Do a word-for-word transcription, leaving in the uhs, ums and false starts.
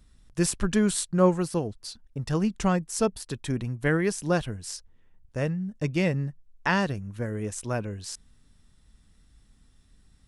This produced no result until he tried substituting various letters, then again adding various letters.